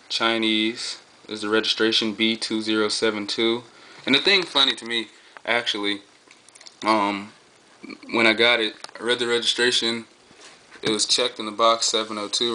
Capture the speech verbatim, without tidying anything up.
Chinese. This is the registration B two zero seven two. And the thing funny to me, actually, um, when I got it, I read the registration. It was checked in the box seven oh two.